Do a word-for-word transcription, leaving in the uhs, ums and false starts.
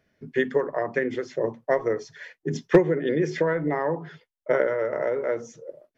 People are dangerous for others. It's proven in Israel now, uh, as